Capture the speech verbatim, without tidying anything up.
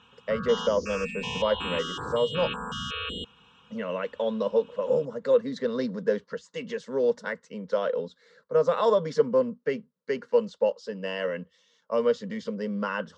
A J Styles and Eminem versus the Viking Raiders, because I was not, you know, like on the hook for, oh my God, who's going to leave with those prestigious Raw tag team titles? But I was like, oh, there'll be some fun, big, big fun spots in there, and I almost to do something mad,